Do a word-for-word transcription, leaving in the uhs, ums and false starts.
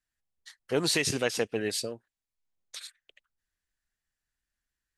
Eu não sei se ele vai sair pra eleição.